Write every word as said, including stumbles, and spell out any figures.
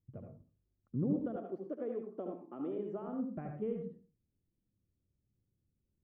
Nutan पुस्तकयुक्तम् Amazon package